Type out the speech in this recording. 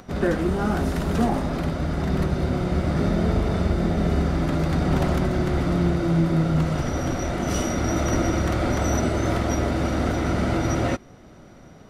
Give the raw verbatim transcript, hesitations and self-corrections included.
thirty-nine left.